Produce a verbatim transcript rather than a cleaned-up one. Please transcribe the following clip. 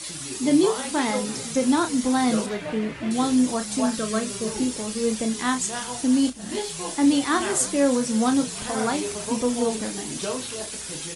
The new friend did not blend with the one or two delightful people who had been asked to meet her, and the atmosphere was one of polite bewilderment.